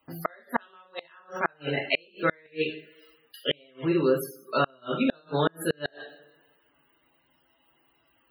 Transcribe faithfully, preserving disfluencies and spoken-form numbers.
The first time I went, I was probably in the eighth grade, and we was, uh, you know, going to the